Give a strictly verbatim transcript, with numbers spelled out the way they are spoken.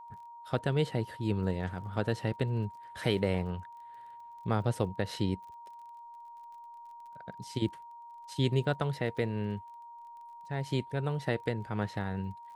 เขาจะไม่ใช้ครีมเลยอะครับ เขาจะใช้เป็นไข่แดงมาผสมกับชีสชีสชีสนี่ก็ต้องใช้เป็นใช่ชีสก็ต้องใช้เป็นพาร์มาจาน